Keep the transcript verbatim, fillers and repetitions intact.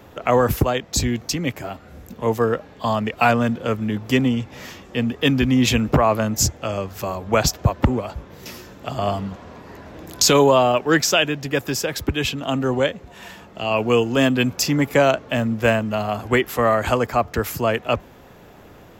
our flight to Timika over on the island of New Guinea in the Indonesian province of uh, West Papua. Um, so uh, we're excited to get this expedition underway. Uh, we'll land in Timika and then uh, wait for our helicopter flight up